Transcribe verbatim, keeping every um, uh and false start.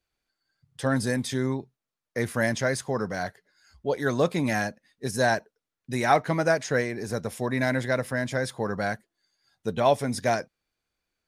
turns into a franchise quarterback, what you're looking at is that the outcome of that trade is that the 49ers got a franchise quarterback. The Dolphins got